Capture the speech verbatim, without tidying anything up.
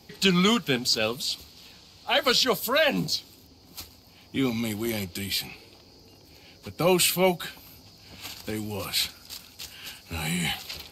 delude themselves. I was your friend. You and me, we ain't decent. But those folk, they was. Now here,